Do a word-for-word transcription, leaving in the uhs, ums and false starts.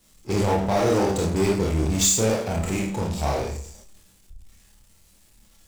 Era el pare del també periodista Enric González.